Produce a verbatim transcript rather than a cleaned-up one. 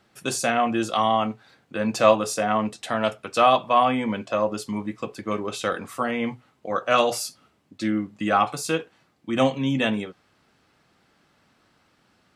if the sound is on, then tell the sound to turn up its volume and tell this movie clip to go to a certain frame, or else do the opposite. We don't need any of